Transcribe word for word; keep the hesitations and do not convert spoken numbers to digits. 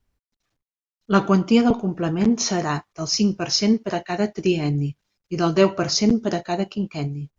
La quantia del complement serà del cinc per cent per a cada trienni i del deu per cent per a cada quinquenni.